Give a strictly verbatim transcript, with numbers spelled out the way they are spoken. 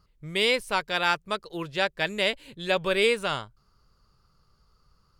में सकारात्मक ऊर्जा कन्नै लबरेज आं।